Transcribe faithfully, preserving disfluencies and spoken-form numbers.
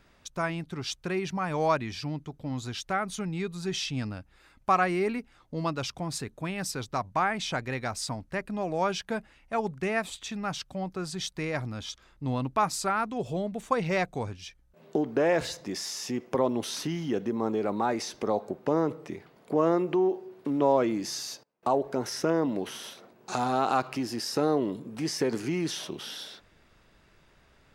Está entre os três maiores, junto com os Estados Unidos e China. Para ele, uma das consequências da baixa agregação tecnológica é o déficit nas contas externas. No ano passado, o rombo foi recorde. O déficit se pronuncia de maneira mais preocupante quando nós alcançamos a aquisição de serviços